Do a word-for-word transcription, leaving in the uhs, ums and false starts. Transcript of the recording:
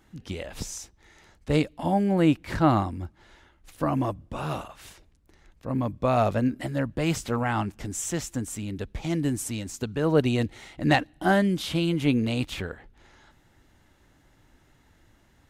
gifts. They only come from above, from above. And, and they're based around consistency and dependency and stability and, and that unchanging nature.